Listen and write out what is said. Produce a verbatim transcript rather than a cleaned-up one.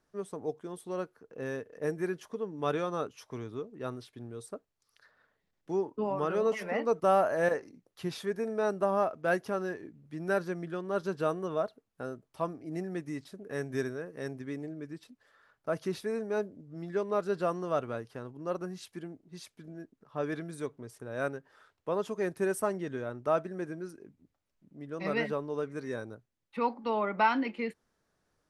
bilmiyorsam okyanus olarak e, en derin çukurun Mariana Çukuru'ydu. Yanlış bilmiyorsam. Bu Mariana Doğru. Evet. Çukuru'nda daha e, keşfedilmeyen daha belki hani binlerce milyonlarca canlı var. Yani tam inilmediği için en derine, en dibe inilmediği için daha keşfedilmeyen milyonlarca canlı var belki. Yani bunlardan hiçbir hiçbirinin haberimiz yok mesela. Yani bana çok enteresan geliyor yani. Daha bilmediğimiz milyonlarca Evet. canlı olabilir yani. Çok doğru. Ben de